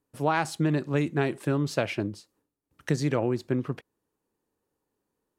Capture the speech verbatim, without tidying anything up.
last-minute late-night film sessions because he'd always been prepared.